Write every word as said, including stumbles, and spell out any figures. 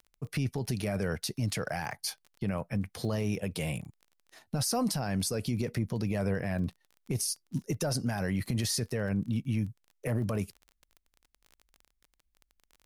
of people together to interact, you know, and play a game. Now, sometimes like you get people together and it's, it doesn't matter. You can just sit there and you, you everybody